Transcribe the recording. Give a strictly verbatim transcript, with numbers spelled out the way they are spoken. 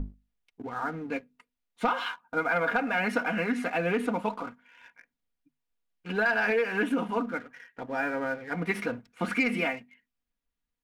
وعندك صح. انا انا بخمن، انا لسه انا لسه انا لسه بفكر. لا لا، انا لسه بفكر. طب انا يا عم تسلم، فاسكيز يعني.